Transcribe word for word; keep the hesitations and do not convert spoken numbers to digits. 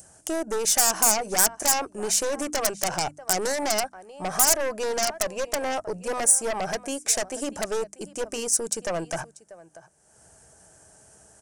के देशाः यात्रां निषेधितवन्तः। अनेन महारोगेण पर्यटन उद्यमस्य महती क्षतिः भवेत् इत्यपि सूचितवन्तः।